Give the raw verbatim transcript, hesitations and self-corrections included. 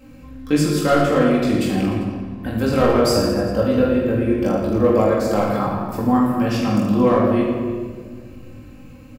Please subscribe to our YouTube channel and visit our website at w w w dot blue robotics dot com for more information on the Blue R O V.